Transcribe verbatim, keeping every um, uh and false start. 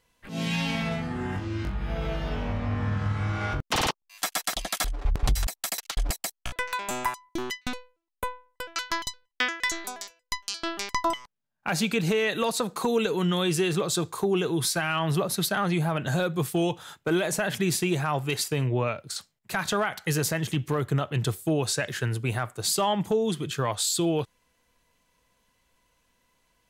As you could hear, lots of cool little noises, lots of cool little sounds, lots of sounds you haven't heard before, but let's actually see how this thing works. Cataract is essentially broken up into four sections. We have the samples, which are our source.